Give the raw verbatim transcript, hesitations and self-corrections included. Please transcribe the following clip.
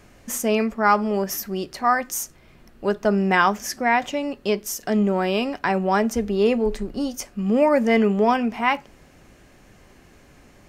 Same problem with sweet tarts. With the mouth scratching, it's annoying. I want to be able to eat more than one pack.